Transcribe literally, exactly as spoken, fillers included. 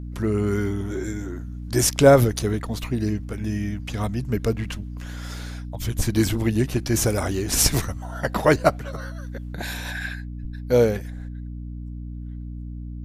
euh, d'esclaves qui avaient construit les, les pyramides, mais pas du tout. En fait, c'est des ouvriers qui étaient salariés. C'est vraiment incroyable. Ouais.